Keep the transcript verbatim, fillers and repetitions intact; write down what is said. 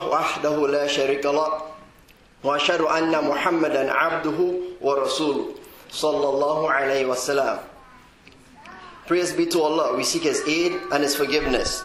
وحده لا شريك له وأشهد أن محمدا عبده ورسوله صلى الله عليه وسلم. Praise be to Allah. We seek His aid and His forgiveness.